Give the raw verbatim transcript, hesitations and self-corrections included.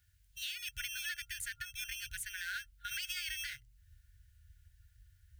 ஏன் இப்படி நூலகத்தில் சத்தம் போடுறீங்க பசங்களா? அமைதியா இருங்க.